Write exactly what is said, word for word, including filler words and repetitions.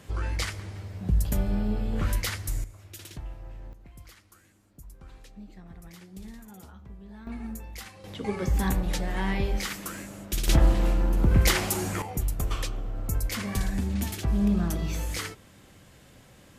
Ini kamar mandinya, kalau aku bilang cukup besar nih guys. Dan minimalis.